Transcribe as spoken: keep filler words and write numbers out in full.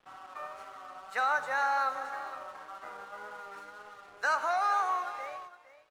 Georgia, the whole